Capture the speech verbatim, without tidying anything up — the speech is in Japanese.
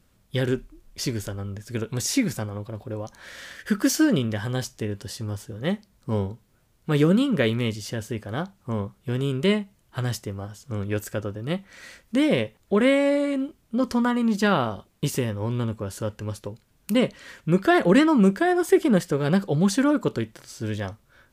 やる仕草なんですけど、まあ、仕草なのかなこれは。複数人で話してるとしますよね。うん。まあよにんがイメージしやすいかな。うん。よにんで話してます。うん。四つ角でね。で、俺の隣にじゃあ異性の女の子が座ってますと。で、向かい、俺の向かいの席の人がなんか面白いこと言ったとするじゃん。